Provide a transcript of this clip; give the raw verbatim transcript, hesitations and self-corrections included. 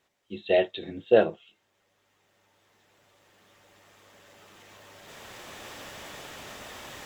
he said to himself.